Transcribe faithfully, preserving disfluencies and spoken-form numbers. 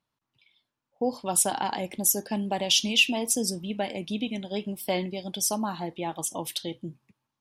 Hochwasserereignisse können bei der Schneeschmelze sowie bei ergiebigen Regenfällen während des Sommerhalbjahres auftreten.